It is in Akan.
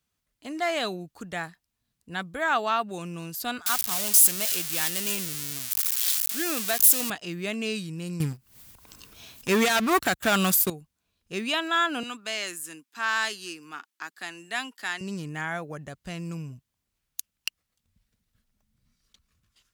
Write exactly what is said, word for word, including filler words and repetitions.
Nda yɛ wukuda, na bere a wɔabɔ nnɔnson apam so ma aduane no anum no, wim bɛtew ma awia no ayi n'anim. Awiabere kakra no so, awia no ano no bɛyɛ dzen paa yie ma akandanka no nyinaa wɔ dapɛn no mu.